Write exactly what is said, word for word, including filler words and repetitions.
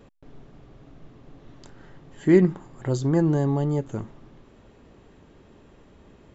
фильм разменная монета